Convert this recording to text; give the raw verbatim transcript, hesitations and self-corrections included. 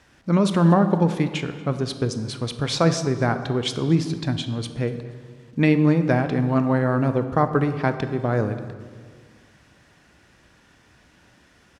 The most remarkable feature of this business was precisely that to which the least attention was paid, namely that in one way or another property had to be violated.